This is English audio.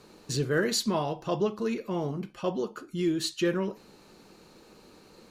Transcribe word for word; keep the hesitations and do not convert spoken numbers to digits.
It is a very small, publicly owned, public-use general